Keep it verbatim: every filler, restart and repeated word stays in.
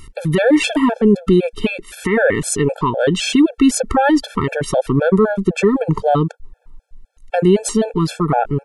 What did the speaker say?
If there should happen to be a Kate Ferris in college, she would be surprised to find herself a member of the German club. And the incident was forgotten.